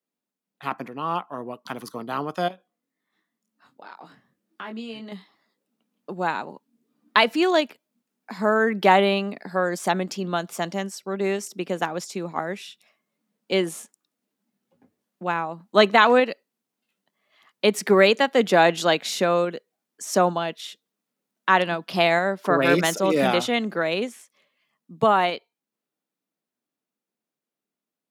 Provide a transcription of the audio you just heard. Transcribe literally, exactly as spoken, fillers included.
happened or not, or what kind of was going down with it? Wow. I mean, wow. I feel like her getting her seventeen-month sentence reduced because that was too harsh is, wow. Like, that would, it's great that the judge, like, showed so much, I don't know, care for grace, her mental yeah. condition, grace, but